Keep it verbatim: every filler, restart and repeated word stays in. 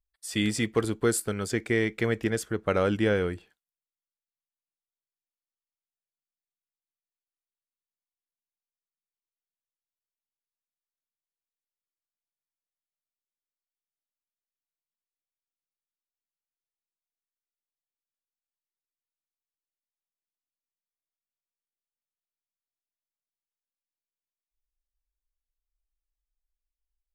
Sí, sí, por supuesto. No sé qué, qué me tienes preparado el día de hoy.